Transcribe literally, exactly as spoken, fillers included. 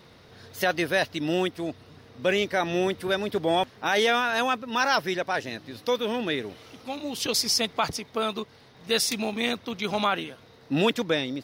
se adverte muito, brinca muito, é muito bom. Aí é uma, é uma maravilha para a gente, todos os romeiros. E como o senhor se sente participando desse momento de romaria? Muito bem,